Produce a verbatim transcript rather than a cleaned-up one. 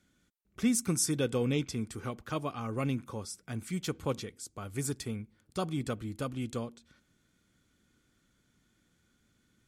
Please consider donating to help cover our running costs and future projects by visiting w w w dot